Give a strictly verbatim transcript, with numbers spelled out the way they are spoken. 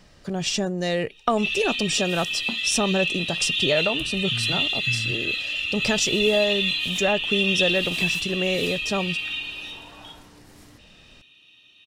kunna känner antingen att de känner att samhället inte accepterar dem som vuxna, att uh, de kanske är drag queens eller de kanske till och med är trans